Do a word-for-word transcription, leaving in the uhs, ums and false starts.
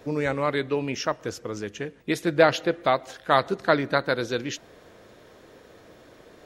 unu ianuarie două mii șaptesprezece, este de așteptat ca atât calitatea rezerviștilor